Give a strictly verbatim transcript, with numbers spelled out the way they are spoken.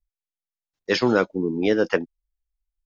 És una economia de temps lliure.